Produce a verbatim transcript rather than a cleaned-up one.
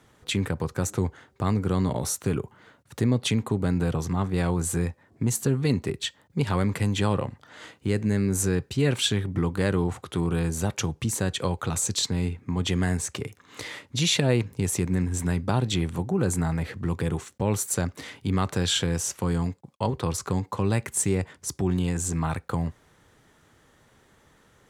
Odcinka podcastu Pan Grono o stylu. W tym odcinku będę rozmawiał z mister Vintage, Michałem Kędziorą, jednym z pierwszych blogerów, który zaczął pisać o klasycznej modzie męskiej. Dzisiaj jest jednym z najbardziej w ogóle znanych blogerów w Polsce i ma też swoją autorską kolekcję wspólnie z marką